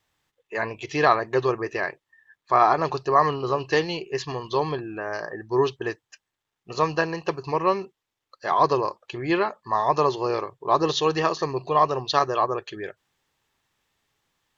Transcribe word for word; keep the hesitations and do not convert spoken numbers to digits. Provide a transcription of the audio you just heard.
يعني كتير على الجدول بتاعي. فانا كنت بعمل نظام تاني اسمه نظام ال- البرو سبليت. النظام ده ان انت بتمرن عضله كبيره مع عضله صغيره، والعضله الصغيره دي هي اصلا بتكون عضله مساعده للعضله الكبيره.